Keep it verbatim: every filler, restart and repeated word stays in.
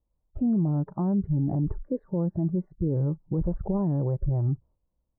King Mark armed him and took his horse and his spear, with a squire with him.